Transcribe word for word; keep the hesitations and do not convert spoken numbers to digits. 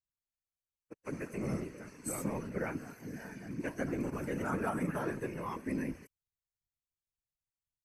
Pagdating dito, sobra. Natabi mo ba din lang lang yung talagang mga Pinoy?